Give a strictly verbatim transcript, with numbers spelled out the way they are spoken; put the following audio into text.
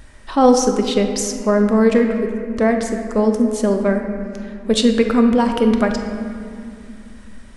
Hulls of the ships were embroidered with threads of gold and silver, which had become blackened by time.